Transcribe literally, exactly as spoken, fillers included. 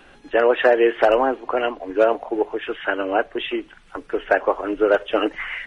جناب شهریاری سلام عرض می‌کنم. امیدوارم خوب و خوش و سلامت باشید. همینطور سرکار خانم زرافشان